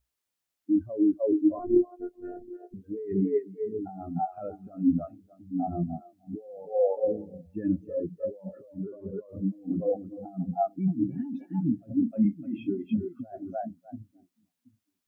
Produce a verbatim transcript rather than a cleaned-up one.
in Holy Hope Line, really um, Palestine um, war, genocide, enormous. Even, even, I'm pretty sure it's